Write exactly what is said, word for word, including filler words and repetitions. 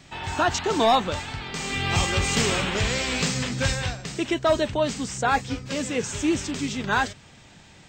Tática nova. E que tal depois do saque, exercício de ginástica?